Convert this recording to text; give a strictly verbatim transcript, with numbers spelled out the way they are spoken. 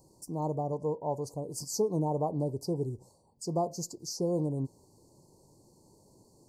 It's not about all, all those kind of, it's certainly not about negativity. It's about just sharing it. And